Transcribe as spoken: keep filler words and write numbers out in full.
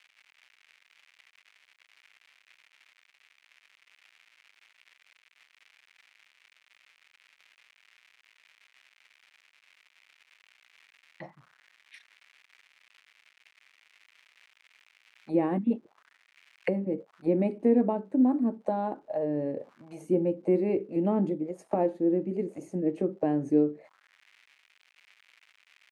Yani, evet, yemeklere baktım ben. Hatta, eee, biz yemekleri Yunanca bile sipariş verebiliriz. İsimleri çok benziyor.